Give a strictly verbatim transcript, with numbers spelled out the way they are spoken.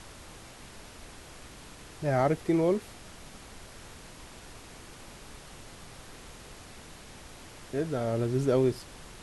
Ja, عارف تين وولف؟ ايه ده لذيذ قوي.